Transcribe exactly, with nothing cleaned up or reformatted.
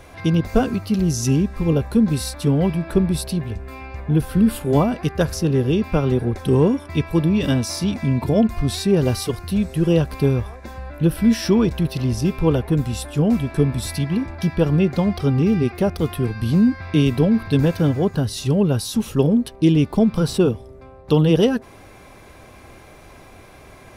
et n'est pas utilisé pour la combustion du combustible. Le flux froid est accéléré par les rotors et produit ainsi une grande poussée à la sortie du réacteur. Le flux chaud est utilisé pour la combustion du combustible qui permet d'entraîner les quatre turbines et donc de mettre en rotation la soufflante et les compresseurs. Dans les réacteurs